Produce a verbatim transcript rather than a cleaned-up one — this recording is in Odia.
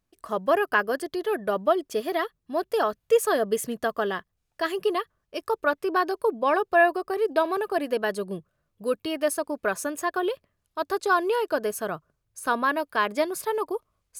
ଖବରକାଗଜଟିର ଡବଲ୍ ଚେହେରା ମୋତେ ଅତିଶୟ ବିସ୍ମିତ କଲା, କାହିଁକି ନା ଏକ ପ୍ରତିବାଦକୁ ବଳ ପ୍ରୟୋଗ କରି ଦମନ କରିଦେବା ଯୋଗୁଁ ଗୋଟିଏ ଦେଶକୁ ପ୍ରଶଂସା କଲେ ଅଥଚ ଅନ୍ୟ ଏକ ଦେଶର ସମାନ କାର୍ଯ୍ୟାନୁଷ୍ଠାନକୁ